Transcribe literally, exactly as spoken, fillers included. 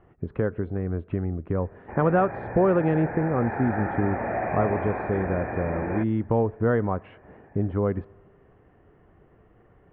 His character's name is Jimmy McGill. And without spoiling anything on season two, I will just say that uh, we both very much enjoyed